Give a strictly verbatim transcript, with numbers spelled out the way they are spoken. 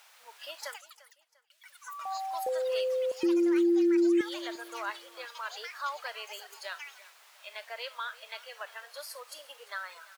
मुकेश सुस्त थिए थी। ईअं लॻंदो आहे ॼण मां ॾेखाव करे रही हुजां, इन करे मां इन खे वठण जो सोचींदी बि न आहियां।